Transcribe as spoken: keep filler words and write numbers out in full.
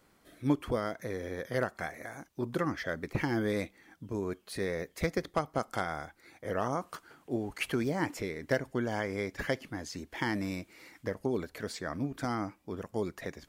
متوى عراقية ودرانشا بتهاوي بوت تيتت باباقا عراق وكتوياتي درقولاية خكمة زيباني درقولة كريسيانوتا ودرقولة تيتت